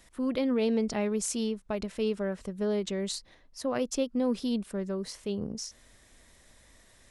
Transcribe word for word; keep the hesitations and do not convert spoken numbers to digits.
Food and raiment I receive by the favor of the villagers, so I take no heed for those things.